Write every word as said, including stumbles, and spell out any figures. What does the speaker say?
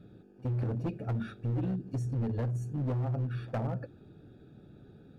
Die Kritik am Spiel ist in den letzten Jahren stark